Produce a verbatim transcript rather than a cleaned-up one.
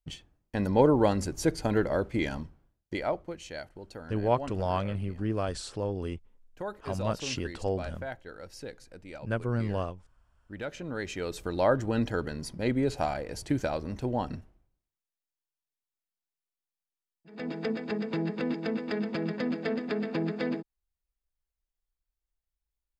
and the motor runs at six hundred R P M, the output shaft will turn. They walked along, and he realized slowly Torque how much she had told him. Of six at the Never in gear. Love. Reduction ratios for large wind turbines may be as high as two thousand to one.